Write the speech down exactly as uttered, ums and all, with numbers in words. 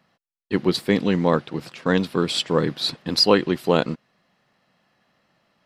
It was faintly marked with transverse stripes and slightly flattened.